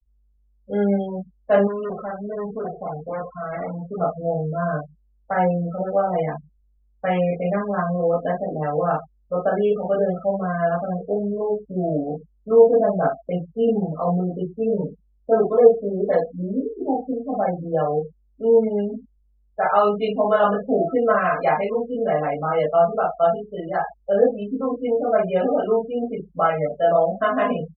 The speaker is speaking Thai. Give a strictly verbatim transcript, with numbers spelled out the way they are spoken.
อืมแต่มีอยู่ครั้งหนึ่งถูกสองตัวท้ายอันนี้คือแบบงงมากไปเขาเรียกว่าอะไรอ่ะไปไปนั่งล้างรถแล้วเสร็จแล้วอ่ะลอตเตอรี่เขาก็เดินเข้ามาแล้วกำลังอุ้มลูกอยู่ลูกก็ยังแบบไปจิ้มเอามือไปจิ้มสรุปก็เลยซื้อแต่นี้ลูกซื้อแค่ใบเดียวอืมแต่เอาจริงๆพอเวลามันถูกขึ้นมาอยากให้ลูกจิ้มหลายๆใบอะตอนที่แบบตอนที่ซื้ออะเออดีที่ลูกจิ้มแค่ใบเดียวถ้าเกิดลูกจิ้มสิบใบอะจะร้องไห้